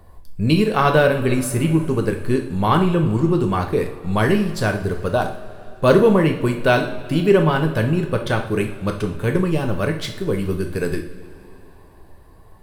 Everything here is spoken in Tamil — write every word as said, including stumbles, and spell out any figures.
நீர் ஆதாரங்களை செறிவூட்டுவதற்கு மாநிலம் முழுவதுமாக மழையைச் சார்ந்திருப்பதால், பருவமழை பொய்த்தால் தீவிரமான தண்ணீர் பற்றாக்குறை மற்றும் கடுமையான வறட்சிக்கு வழிவகுக்கிறது.